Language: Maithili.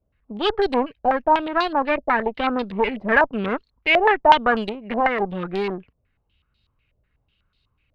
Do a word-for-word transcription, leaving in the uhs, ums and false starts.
बुध दिन अल्टामिरा नगर पालिका में भेल झड़प में तेरह टा बंदी घायल भ गेल।